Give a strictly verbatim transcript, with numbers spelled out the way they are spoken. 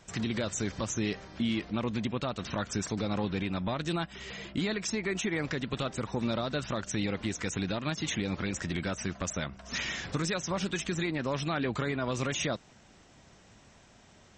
делегации в послы и народный депутат от фракции «Слуга народа» Ирина Бардина, и Алексей Гончаренко, депутат Верховной Рады от фракции «Европейская солидарность» и член украинской делегации в ПАСЕ. Друзья, с вашей точки зрения, должна ли Украина возвращаться